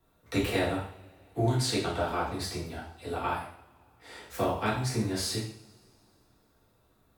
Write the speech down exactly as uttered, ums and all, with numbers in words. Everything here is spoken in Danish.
Det kan der, uanset om der er retningslinjer eller ej. For retningslinjer